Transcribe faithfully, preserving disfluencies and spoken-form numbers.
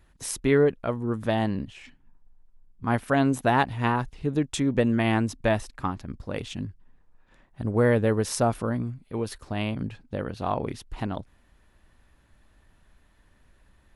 the spirit of revenge. My friends, that hath hitherto been man's best contemplation, and where there was suffering, it was claimed there was always penalty.